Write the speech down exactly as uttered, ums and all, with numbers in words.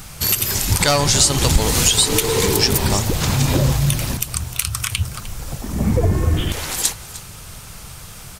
Kámo, že jsem to položil, že jsem to položil, kámo.